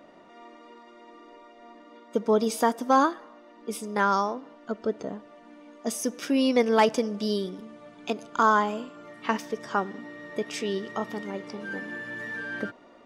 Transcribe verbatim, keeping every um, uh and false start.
The Bodhisattva is now a Buddha, a supreme enlightened being, and I have become the tree of enlightenment.